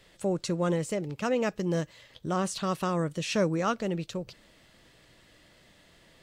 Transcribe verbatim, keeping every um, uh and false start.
four to one oh seven. Coming up in the last half hour of the show, we are going to be talking